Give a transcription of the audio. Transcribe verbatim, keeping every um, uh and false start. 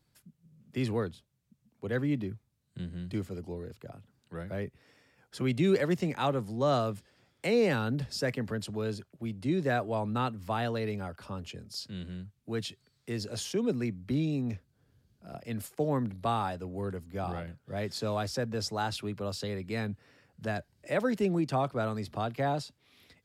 these words, whatever you do, mm-hmm. do it for the glory of God. Right. Right. So we do everything out of love. And second principle is we do that while not violating our conscience, mm-hmm. which is assumedly being uh, informed by the Word of God, right. right? So I said this last week, but I'll say it again, that everything we talk about on these podcasts